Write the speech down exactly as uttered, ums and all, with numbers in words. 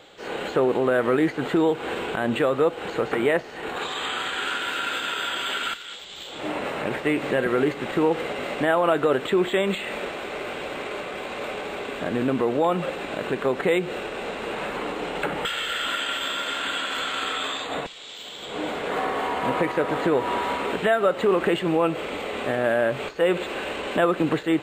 So it'll uh, release the tool and jog up. So I say yes. I'll see that it released the tool. Now when I go to tool change, I do number one, I click OK. And it picks up the tool. It's now got tool location one uh, saved. Now we can proceed